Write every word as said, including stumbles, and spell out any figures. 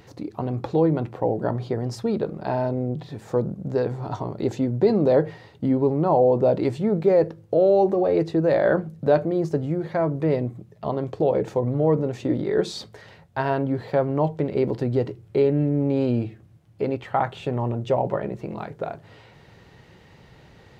the unemployment program here in Sweden. And for the uh, if you've been there, you will know that if you get all the way to there, that means that you have been unemployed for more than a few years and you have not been able to get any any traction on a job or anything like that.